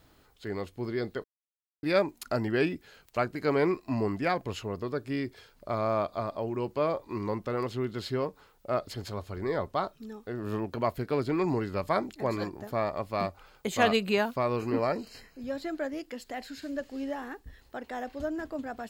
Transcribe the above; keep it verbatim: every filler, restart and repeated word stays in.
O sigui, no es podrien... a nivell pràcticament mundial, però sobretot aquí a, a Europa no entenem la civilització uh, sense la farina i el pa. No. És el que va fer que la gent no es morís de fam quan fa, fa, Això fa, dic jo. fa dos mil anys. Jo sempre dic que els terços s'han de cuidar perquè ara poden anar a comprar pa